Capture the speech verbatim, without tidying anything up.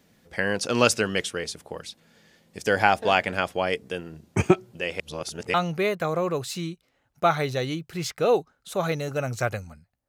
parents, unless they're mixed race, of course. If they're half black and half white, then they hate less. आं बे दावराव-दावसि, बाहायजायै फ्रिजखौ सहायनो गोनां जादोंमोन।